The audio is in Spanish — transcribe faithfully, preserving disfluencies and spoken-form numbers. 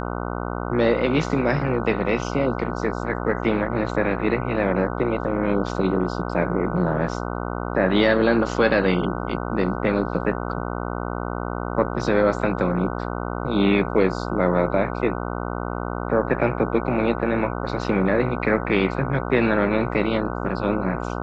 Me, he visto imágenes de Grecia y creo que es exacto a qué imágenes te refieres y la verdad que a mí también me gustaría visitarlo alguna vez. Estaría hablando fuera de, del tema hipotético, porque se ve bastante bonito. Y pues la verdad que creo que tanto tú como yo tenemos cosas similares y creo que eso es lo que normalmente harían las personas